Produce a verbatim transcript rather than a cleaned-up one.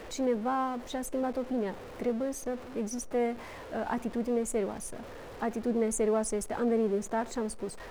cineva și-a schimbat opinia. Trebuie să existe uh, atitudine serioasă. Atitudine serioasă este, am venit din start și am spus,